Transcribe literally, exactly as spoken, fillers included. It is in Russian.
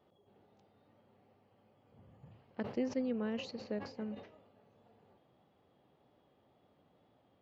а ты занимаешься сексом